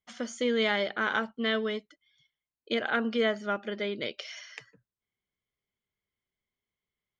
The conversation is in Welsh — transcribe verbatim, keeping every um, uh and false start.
ffosiliau a adnewid i'r Amgueddfa Brydeinig.